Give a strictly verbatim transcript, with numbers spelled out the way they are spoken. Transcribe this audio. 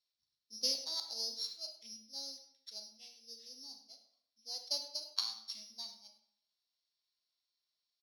They are also employed temporarily remote rather than active permanent.